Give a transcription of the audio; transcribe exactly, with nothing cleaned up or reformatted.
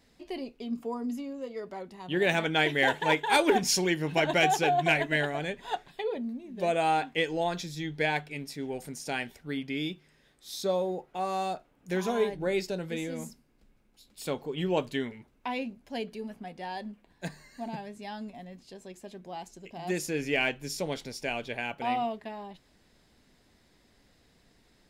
That it informs you that you're about to have. You're gonna have a nightmare. Like I wouldn't sleep if my bed said nightmare on it. I wouldn't either. But uh, it launches you back into Wolfenstein three D. So uh, there's God, already raised on a video. Is... So cool. You love Doom. I played Doom with my dad when I was young, and it's just like such a blast to the past. This is yeah. There's so much nostalgia happening. Oh gosh.